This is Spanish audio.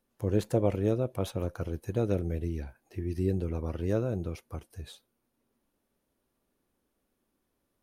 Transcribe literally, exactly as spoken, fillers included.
Por esta barriada pasa la carretera de Almería, dividiendo la barriada en dos partes.